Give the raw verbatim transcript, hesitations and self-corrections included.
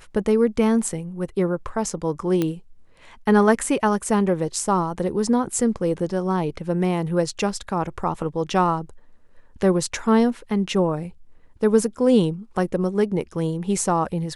but they were dancing with irrepressible glee, and Alexei Alexandrovitch saw that it was not simply the delight of a man who has just got a profitable job. There was triumph and joy. There was a gleam like the malignant gleam he saw in his